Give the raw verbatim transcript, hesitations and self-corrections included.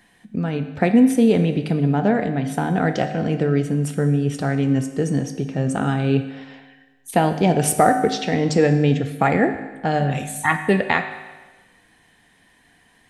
my pregnancy and me becoming a mother and my son are definitely the reasons for me starting this business, because I felt, yeah, the spark, which turned into a major fire of nice. active act.